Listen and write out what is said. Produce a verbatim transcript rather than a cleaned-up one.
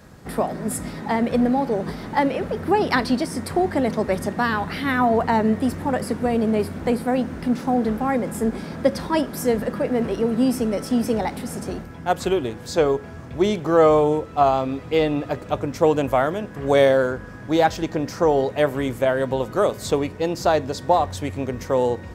Um, in the model. Um, it would be great actually just to talk a little bit about how um, these products are grown in those, those very controlled environments and the types of equipment that you're using that's using electricity. Absolutely. So we grow um, in a, a controlled environment where we actually control every variable of growth. So we, inside this box we can control